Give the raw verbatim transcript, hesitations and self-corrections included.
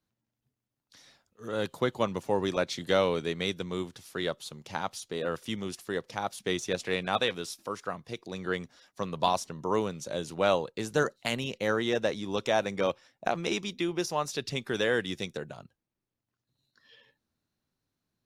A quick one before we let you go. They made the move to free up some cap space, or a few moves to free up cap space yesterday. And now they have this first round pick lingering from the Boston Bruins as well. Is there any area that you look at and go, ah, maybe Dubas wants to tinker there, or do you think they're done?